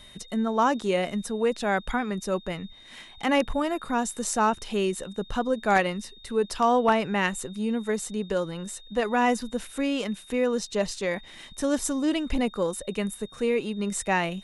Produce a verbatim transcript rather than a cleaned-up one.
in the loggia into which our apartments open, and I point across the soft haze of the public gardens to a tall white mass of university buildings that rise with a free and fearless gesture to lift saluting pinnacles against the clear evening sky.